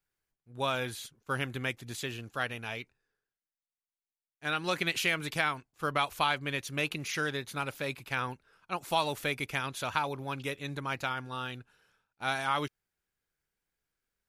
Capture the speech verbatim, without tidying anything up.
was for him to make the decision Friday night. And I'm looking at Shams' account for about five minutes, making sure that it's not a fake account. I don't follow fake accounts, so how would one get into my timeline? Uh, I was